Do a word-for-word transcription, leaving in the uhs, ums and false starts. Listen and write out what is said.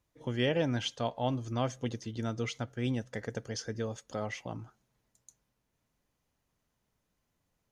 Уверены, что он вновь будет единодушно принят, как это происходило в прошлом.